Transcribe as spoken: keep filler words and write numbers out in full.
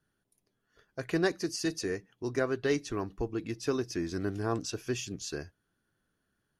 A connected city will gather data on public utilities and enhance efficiency.